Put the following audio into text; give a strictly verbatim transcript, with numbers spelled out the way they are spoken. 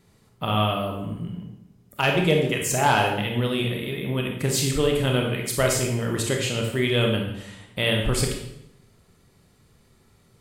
um, I began to get sad and, and really, because she's really kind of expressing a restriction of freedom and, and persecution.